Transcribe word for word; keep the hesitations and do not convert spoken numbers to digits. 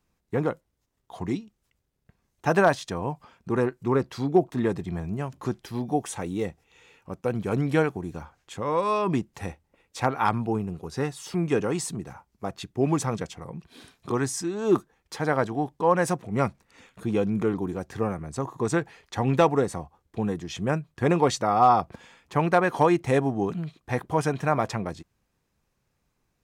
연결 고리. 다들 아시죠? 노래 노래 두 곡 들려드리면요, 그 두 곡 사이에 어떤 연결고리가 저 밑에 잘 안 보이는 곳에 숨겨져 있습니다. 마치 보물상자처럼 그거를 쓱 찾아가지고 꺼내서 보면 그 연결고리가 드러나면서 그것을 정답으로 해서 보내주시면 되는 것이다. 정답의 거의 대부분 백 퍼센트나 마찬가지.